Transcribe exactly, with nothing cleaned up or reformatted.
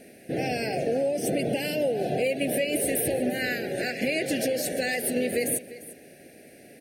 Ah, o hospital ele vem se somar à rede de hospitais universitários.